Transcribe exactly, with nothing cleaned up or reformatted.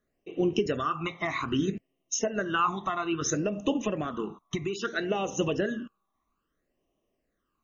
उनके जवाब में, ए हबीब सल्लल्लाहु तआला अलैहि वसल्लम, तुम फरमा दो कि बेशक अल्लाह अज़्ज़ व जल